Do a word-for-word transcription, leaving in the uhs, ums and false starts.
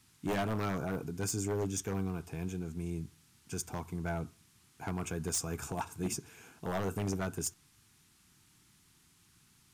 Yeah, I don't know. I, this is really just going on a tangent of me just talking about how much I dislike a lot of these, a lot of the things about this